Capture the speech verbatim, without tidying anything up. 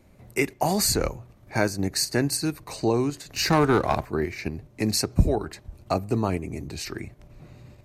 It also has an extensive closed charter operation in support of the mining industry.